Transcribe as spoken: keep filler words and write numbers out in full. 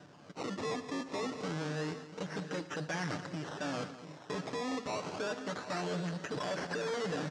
to offset the to Australia.